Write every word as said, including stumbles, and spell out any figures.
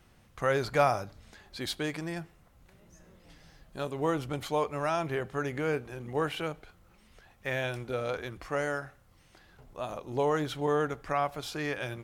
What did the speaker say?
Praise God. Is he speaking to you? You know, the word's been floating around here pretty good in worship and uh, in prayer. Uh, Lori's word of prophecy and